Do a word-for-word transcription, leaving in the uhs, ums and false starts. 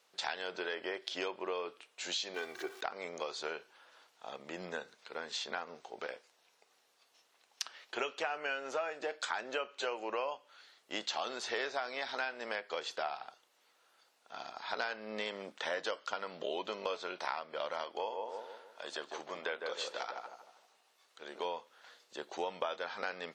자녀들에게 기업으로 주시는 그 땅인 것을 믿는 그런 신앙 고백. 그렇게 하면서 이제 간접적으로 이 전 세상이 하나님의 것이다. 하나님 대적하는 모든 것을 다 멸하고 이제 구분될 것이다. 그리고 이제 구원받을 하나님